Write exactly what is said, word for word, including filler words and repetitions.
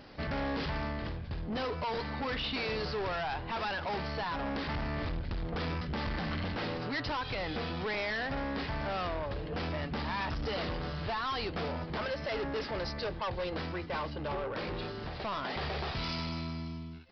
No old horseshoes or uh, how about an old saddle? We're talking rare, oh, fantastic, valuable. I'm going to say that this one is still probably in the three thousand dollar range. Fine.